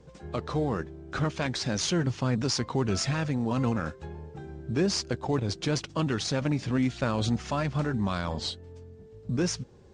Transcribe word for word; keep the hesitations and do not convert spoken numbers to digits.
Accord, Carfax has certified this Accord as having one owner. This Accord has just under seventy-three thousand five hundred miles. This